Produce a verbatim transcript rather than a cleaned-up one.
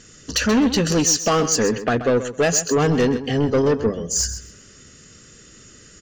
Alternatively sponsored by both West London and the Liberals.